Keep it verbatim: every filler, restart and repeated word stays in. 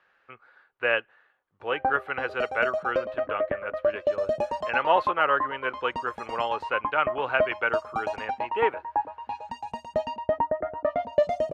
that Blake Griffin has had a better career than Tim Duncan. That's ridiculous. And I'm also not arguing that Blake Griffin, when all is said and done, will have a better career than Anthony Davis.